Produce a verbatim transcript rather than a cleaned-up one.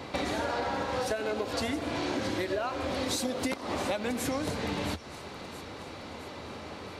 C'est un amorti. Et là, sauter, la même chose.